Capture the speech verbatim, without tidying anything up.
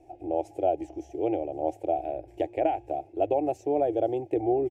nostra discussione o la nostra eh, chiacchierata. La donna sola è veramente molto